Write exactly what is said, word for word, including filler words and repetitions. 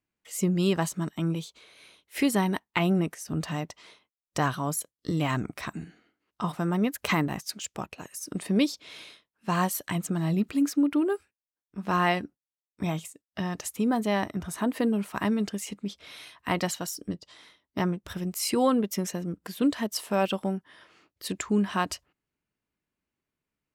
Resümee, was man eigentlich für seine eigene Gesundheit daraus lernen kann. Auch wenn man jetzt kein Leistungssportler ist. Und für mich war es eins meiner Lieblingsmodule, weil ja, ich äh, das Thema sehr interessant finde und vor allem interessiert mich all das, was mit, ja, mit Prävention bzw. mit Gesundheitsförderung zu tun hat.